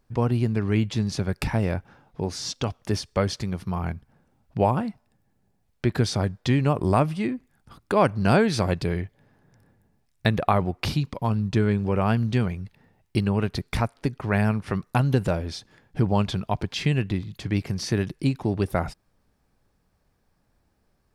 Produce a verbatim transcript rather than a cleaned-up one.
Body in the regions of Achaia will stop this boasting of mine. Why? Because I do not love you? God knows I do. And I will keep on doing what I'm doing in order to cut the ground from under those who want an opportunity to be considered equal with us.